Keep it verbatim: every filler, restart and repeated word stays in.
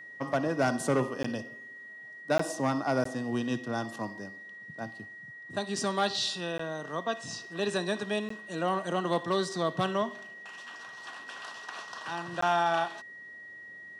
companies and sort of any. That's one other thing we need to learn from them. Thank you. Thank you so much, uh, Robert. Ladies and gentlemen, a round, a round of applause to our panel. And uh,